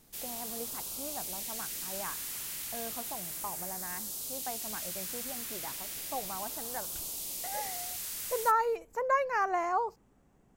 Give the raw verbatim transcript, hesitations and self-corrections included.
แกบริษัทที่แบบเราสมัครไปอ่ะเออเขาส่งตอบมาแล้วนะที่ไปสมัครเอเจนซี่ที่อังกฤษอ่ะเขาส่งมาว่าฉันแบบฉันได้ฉันได้งานแล้ว